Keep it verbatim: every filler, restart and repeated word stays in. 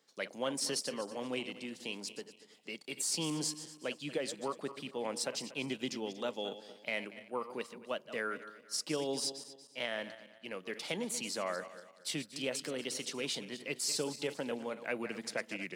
like one system or one way to do things, but it, it seems like you guys work with people on such an individual level and work with what their skills and, you know, their tendencies are to de-escalate a situation. It's so different than what I would have expected you to